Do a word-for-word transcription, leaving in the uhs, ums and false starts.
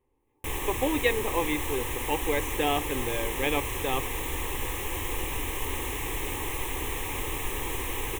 Before we get into obviously the Fok West stuff and the Redox stuff,